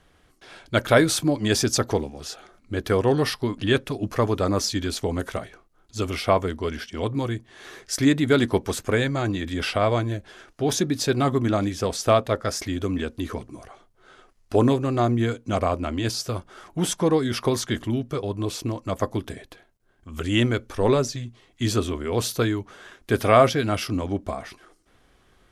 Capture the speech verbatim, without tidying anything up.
Na kraju smo mjeseca kolovoza. Meteorološko ljeto upravo danas ide svome kraju. Završavaju godišnji odmori, slijedi veliko pospremanje i rješavanje posebice nagomilanih zaostataka slijedom ljetnih odmora. Ponovno nam je na radna mjesta, uskoro i u školske klupe, odnosno na fakultete. Vrijeme prolazi, izazovi ostaju, te traže našu novu pažnju.